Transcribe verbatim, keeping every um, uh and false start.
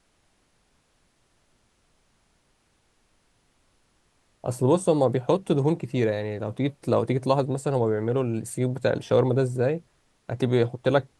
اصل بص، هما بيحطوا دهون كتيره يعني. لو تيجي لو تيجي تلاحظ مثلا هما بيعملوا السيخ بتاع الشاورما ده ازاي، هتلاقيه بيحط لك